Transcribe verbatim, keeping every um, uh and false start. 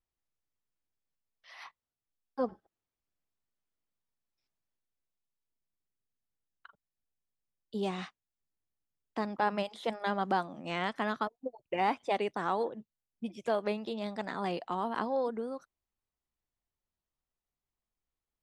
Ke- Iya, tanpa mention nama banknya, karena kamu udah cari tahu digital banking yang kena layoff. Aku dulu